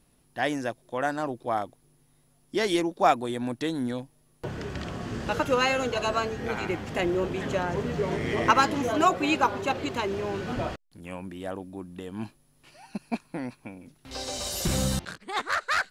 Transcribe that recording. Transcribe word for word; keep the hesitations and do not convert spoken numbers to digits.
tayinza kukola na Lukwago ye ye Lukwago ye mutenyo kakati wayero njaga banyigire Peter Nyombi cyane abantu mufuna okuyiga ku kya Peter Nyombi Nyombi yaluguddemu